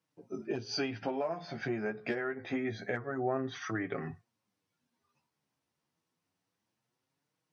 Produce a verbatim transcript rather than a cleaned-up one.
It's the philosophy that guarantees everyone's freedom.